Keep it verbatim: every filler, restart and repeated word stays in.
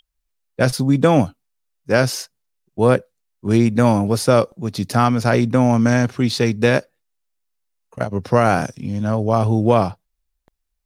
That's what we doing. That's what we doing. What's up with you, Thomas? How you doing, man? Appreciate that. Crap of pride, you know, wahoo wah.